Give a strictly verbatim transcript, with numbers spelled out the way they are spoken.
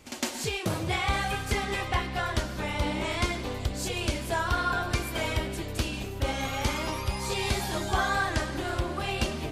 She will never turn her back on a friend. She is always there to defend. She is the one on whom we can